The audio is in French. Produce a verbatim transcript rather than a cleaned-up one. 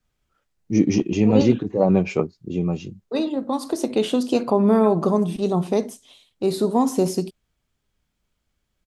J- j- J'imagine Oui, que c'est la même chose, j'imagine. oui, je pense que c'est quelque chose qui est commun aux grandes villes en fait. Et souvent, c'est ce